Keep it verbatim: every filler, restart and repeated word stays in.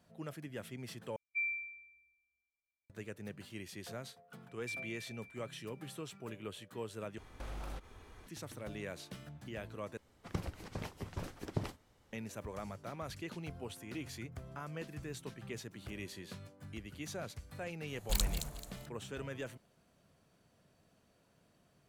Ακούν αυτή τη διαφήμιση τώρα για την επιχείρησή σας. Το ες μπι ες είναι ο πιο αξιόπιστος πολυγλωσσικός ραδιο της Αυστραλίας. Οι ακροατές είναι στα προγράμματά μας και έχουν υποστηρίξει αμέτρητες τοπικές επιχειρήσεις. Η δική σας θα είναι η επόμενη. Προσφέρουμε διαφημίσεις